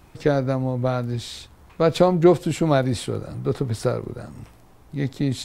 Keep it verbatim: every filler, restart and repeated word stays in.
کردم و بعدش بچه هم جفتشون مریض شدن. دو تا پسر بودن، یکیش